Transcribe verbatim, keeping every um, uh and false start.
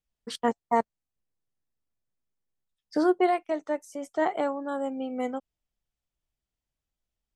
Ya está. Tú supieras que el taxista es uno de mis menos.